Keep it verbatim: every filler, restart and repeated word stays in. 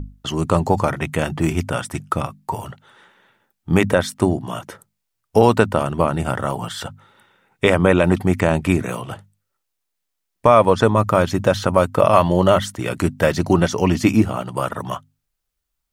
Suikan kokardi kääntyi hitaasti kaakkoon. Mitäs tuumaat? Odotetaan vaan ihan rauhassa. Eihän meillä nyt mikään kiire ole. Paavo se makaisi tässä vaikka aamuun asti ja kyttäisi, kunnes olisi ihan varma.